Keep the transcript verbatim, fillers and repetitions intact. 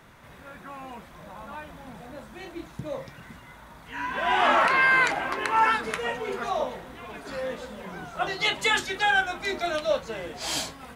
Wybić to! Ale nie wciążcie teraz na piłkę na nocy!